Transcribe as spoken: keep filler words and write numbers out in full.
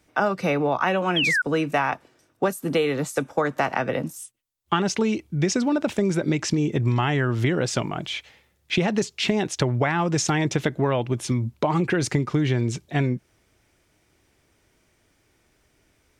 okay, well, I don't want to just believe that. What's the data to support that evidence? Honestly, this is one of the things that makes me admire Vera so much. She had this chance to wow the scientific world with some bonkers conclusions, and